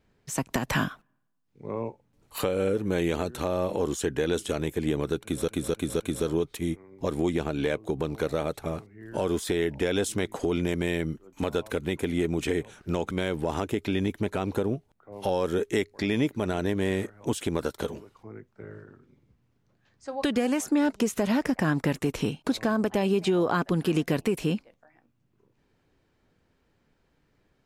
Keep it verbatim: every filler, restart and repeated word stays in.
सकता था। खैर, मैं यहाँ था और उसे डेलस जाने के लिए मदद की की जरूरत थी और वो यहाँ लैब को बंद कर रहा था और उसे डेलस में खोलने में मदद करने के लिए मुझे नौक में वहाँ के क्लिनिक में काम करूँ और एक क्लिनिक बनाने में उसकी मदद करूँ। तो डेलस में आप किस तरह का काम करते थे? कुछ काम बताइए जो आप उनके लिए करते थे।